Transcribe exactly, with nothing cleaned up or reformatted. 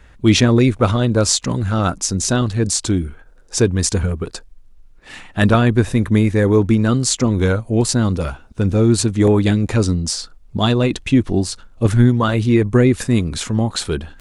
"We shall leave behind us strong hearts and sound heads too," said Mister Herbert. "And I bethink me there will be none stronger or sounder than those of your young cousins, my late pupils, of whom I hear brave things from Oxford.